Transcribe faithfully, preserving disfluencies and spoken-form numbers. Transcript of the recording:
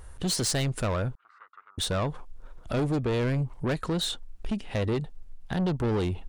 Just the same fellow, himself, overbearing, reckless, pig-headed, and a bully.